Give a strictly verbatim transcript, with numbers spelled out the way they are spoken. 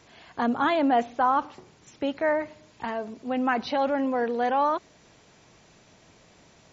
Um, I am a soft speaker. Uh, when my children were little,